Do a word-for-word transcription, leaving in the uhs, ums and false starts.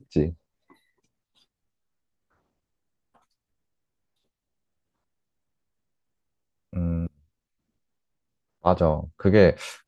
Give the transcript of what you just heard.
그치? 음, 맞아. 그게